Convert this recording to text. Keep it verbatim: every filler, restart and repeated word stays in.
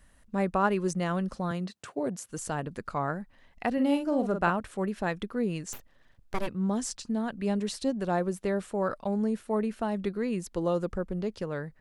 My body was now inclined towards the side of the car at an angle of about forty-five degrees, but it must not be understood that I was therefore only forty-five degrees below the perpendicular.